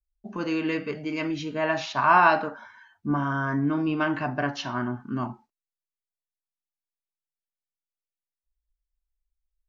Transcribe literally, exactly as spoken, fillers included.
delle- degli amici che hai lasciato, ma non mi manca Bracciano, no.